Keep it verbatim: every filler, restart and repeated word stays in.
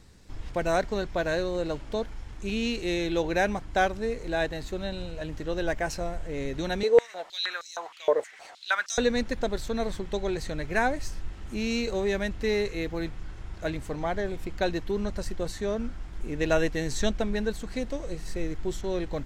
para dar con el paradero del autor y eh, lograr más tarde la detención en, al interior de la casa eh, de un amigo al cual él había buscado refugio. Lamentablemente esta persona resultó con lesiones graves y obviamente eh, por, al informar el fiscal de turno esta situación y de la detención también del sujeto, eh, se dispuso el contrato.